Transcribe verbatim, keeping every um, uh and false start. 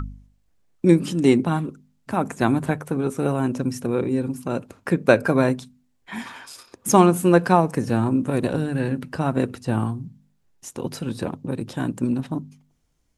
Mümkün değil. Ben kalkacağım yatakta biraz oyalanacağım işte böyle yarım saat, kırk dakika belki. Sonrasında kalkacağım böyle ağır ağır bir kahve yapacağım. İşte oturacağım böyle kendimle falan.